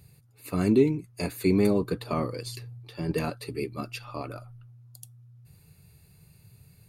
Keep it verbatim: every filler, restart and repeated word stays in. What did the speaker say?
Finding a female guitarist turned out to be much harder.